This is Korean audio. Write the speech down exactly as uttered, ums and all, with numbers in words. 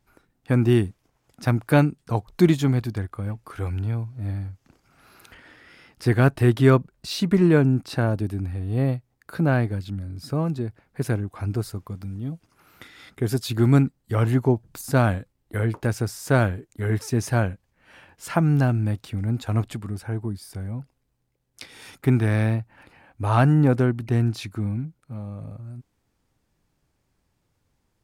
현디 잠깐 넋두리 좀 해도 될까요? 그럼요. 예. 제가 대기업 십일 년 차 되던 해에 큰아이 가지면서 이제 회사를 관뒀었거든요. 그래서 지금은 열일곱 살, 열다섯 살, 열세 살 삼남매 키우는 전업주부로 살고 있어요. 근데 마흔여덟이 된 지금 어,